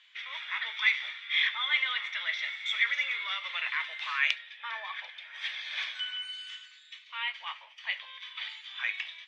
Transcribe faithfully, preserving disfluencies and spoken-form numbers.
Apple pie. All I know, it's delicious. So everything you love about an apple pie on a waffle. Pie, waffle, pie. Pie.